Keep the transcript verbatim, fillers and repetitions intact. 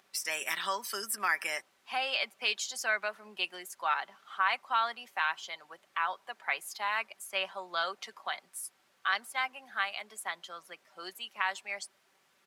Stay at Whole Foods Market. Hey, it's Paige DeSorbo from Giggly Squad. High quality fashion without the price tag. Say hello to Quince. I'm snagging high-end essentials like cozy cashmere